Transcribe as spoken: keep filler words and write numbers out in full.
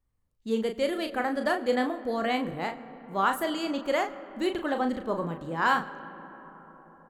எங்க தெருவை கடந்துதான் தினமும் போறேங்கிற, வாசல்லயே நிக்கிற, வீட்டுக்குள்ள வந்துட்டு போக மாட்டியா?